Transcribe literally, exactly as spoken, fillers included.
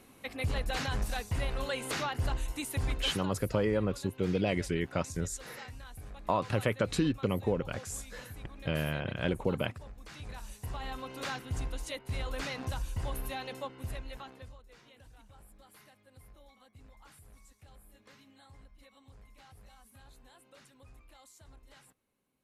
När man ska ta igen ett stort underläge så är ju Cousins ja, perfekta typen av quarterbacks. Eh, eller quarterback.